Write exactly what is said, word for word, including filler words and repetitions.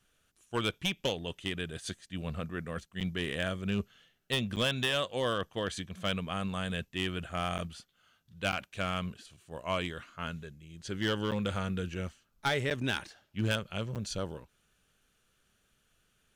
for the People, located at sixty-one hundred North Green Bay Avenue in Glendale. Or, of course, you can find them online at david hobbs dot com for all your Honda needs. Have you ever owned a Honda, Jeff? I have not. You have? I've owned several.